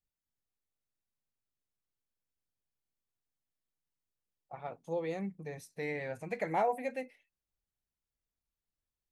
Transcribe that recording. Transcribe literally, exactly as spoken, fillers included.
Ajá, todo bien, de este, bastante calmado, fíjate.